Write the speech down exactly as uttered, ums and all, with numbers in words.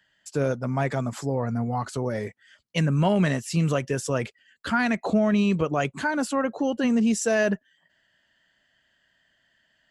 the, the mic on the floor and then walks away. In the moment, it seems like this like kind of corny, but like kind of sort of cool thing that he said.